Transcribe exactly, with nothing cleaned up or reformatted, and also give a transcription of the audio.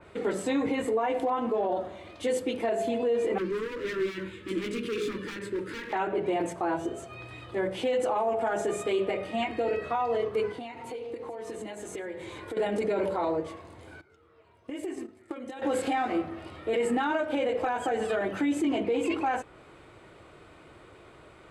to pursue his lifelong goal just because he lives in a rural area and educational cuts will cut out advanced classes. There are kids all across the state that can't go to college, that can't take the courses necessary for them to go to college. This is from Douglas County. It is not okay that class sizes are increasing and basic class